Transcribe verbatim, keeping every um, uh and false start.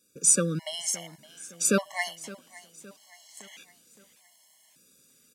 so amazing, so great, so